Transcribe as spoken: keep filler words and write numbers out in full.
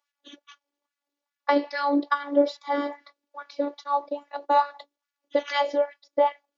I don't understand what you're talking about. The desert then?